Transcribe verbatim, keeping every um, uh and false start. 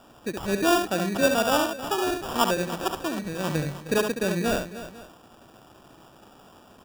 그 대변 단계마다 선을 다 내는 탑선이 돼요. 네. 그렇기 때문에